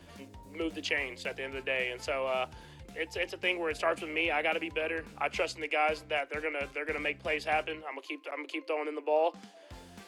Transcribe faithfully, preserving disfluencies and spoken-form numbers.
move the chains at the end of the day. And so uh, it's it's a thing where it starts with me. I got to be better. I trust in the guys that they're gonna they're gonna make plays happen. I'm gonna keep I'm gonna keep throwing in the ball.